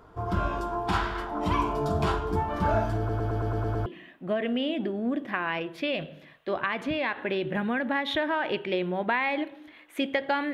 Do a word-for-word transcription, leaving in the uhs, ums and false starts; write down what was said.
ગરમી દૂર થાય છે. તો આજે આપણે ભ્રમણભાષઃ એટલે મોબાઈલ, શીતકમ